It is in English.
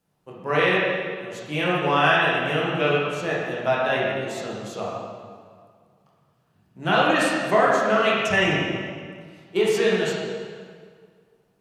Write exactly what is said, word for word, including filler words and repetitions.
with bread and a skin of wine and a young goat sent them by David his son Saul. Notice verse nineteen. It's in the